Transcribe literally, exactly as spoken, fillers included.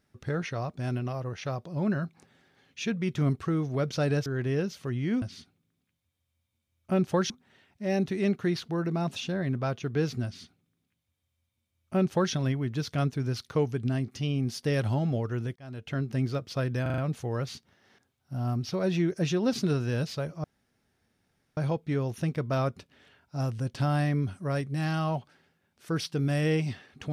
repair shop and an auto shop owner should be to improve website S E O it is for you, unfortunately, and to increase word-of-mouth sharing about your business. Unfortunately, we've just gone through this COVID nineteen stay-at-home order that kind of turned things upside down for us. Um, so as you as you listen to this, I, I hope you'll think about uh, the time right now, first of May,